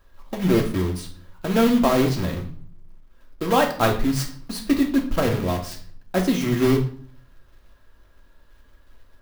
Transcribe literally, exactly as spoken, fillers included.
Millfields are known by his name. The right eyepiece was fitted with plain glass, as is usual